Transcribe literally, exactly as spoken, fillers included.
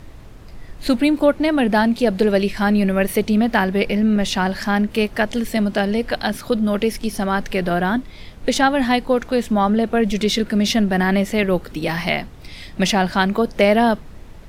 Supreme court ने मर्दान की अब्दुल वली Khan university में तालिबे इल्म मशाल खान के कत्ल से मुतल्लिक अज़ खुद नोटिस की समाअत के दौरान पेशावर हाई कोर्ट को इस मामले पर जुडिशल कमीशन बनाने से रोक दिया है। मशाल खान को तेरह